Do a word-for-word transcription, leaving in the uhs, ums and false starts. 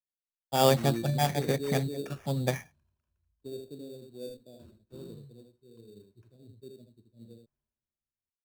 Pausa con una reflexión profunda.